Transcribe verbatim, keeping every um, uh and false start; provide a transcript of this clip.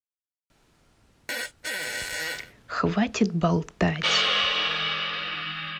хватит болтать